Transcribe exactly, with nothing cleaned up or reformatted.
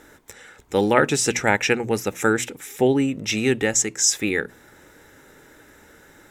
The largest attraction was the first fully geodesic sphere.